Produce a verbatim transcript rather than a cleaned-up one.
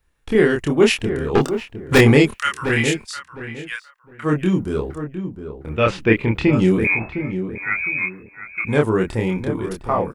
appear to wish to build, they make preparations, or do build, and thus they continue, never attain to its power.